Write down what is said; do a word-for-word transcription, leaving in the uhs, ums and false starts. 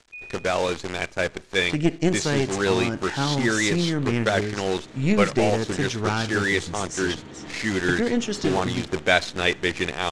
Cabela's and that type of thing. To get insights this is really on for how serious professionals, use but data also to just for serious hunters, shooters who want to use the best night vision out.